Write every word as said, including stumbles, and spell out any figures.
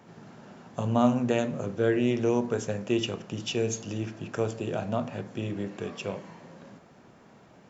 among them a very low percentage of teachers leave because they are not happy with the job